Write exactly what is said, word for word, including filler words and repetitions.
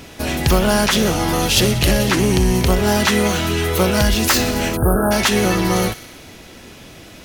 Bọ́lájí ọmọ ṣe kẹ́mi, Bọ́lájí wá, Bọ́lájí tí, Bọ́lájí ọmọ.